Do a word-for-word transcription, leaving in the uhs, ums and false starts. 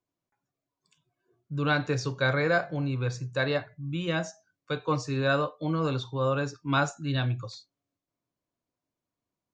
Durante su carrera universitaria, Bias fue considerado uno de los jugadores más dinámicos.